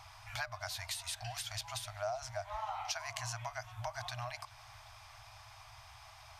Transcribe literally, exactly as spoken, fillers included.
Preboga su iskustva iz prostog razloga. Čovjek je za Boga, bogat onoliko